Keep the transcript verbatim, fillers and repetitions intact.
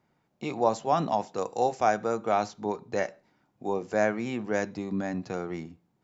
It was one of the old fiberglass boat that were very rudimentary